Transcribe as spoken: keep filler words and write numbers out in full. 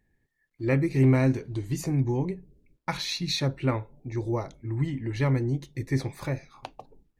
L'abbé Grimald de Wissembourg, archichapelain du roi Louis le Germanique, était son frère.